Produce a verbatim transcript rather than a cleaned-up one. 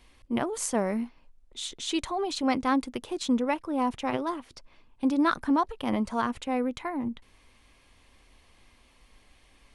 No, sir. Sh she told me she went down to the kitchen directly after I left, and did not come up again until after I returned.